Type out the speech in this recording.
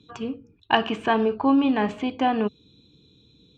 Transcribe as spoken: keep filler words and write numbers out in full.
akisami kumi na sita